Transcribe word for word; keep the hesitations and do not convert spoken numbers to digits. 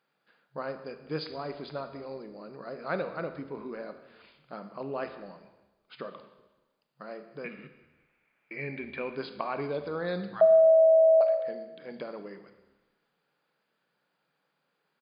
right? That this life is not the only one, right? I know I know people who have um, a lifelong struggle, right? That mm-hmm. end until this body that they're in, right. and and done away with.